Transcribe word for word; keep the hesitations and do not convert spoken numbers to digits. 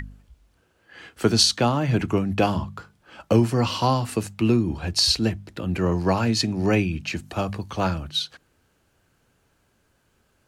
For the sky had grown dark. Over a half of blue had slipped under a rising rage of purple clouds.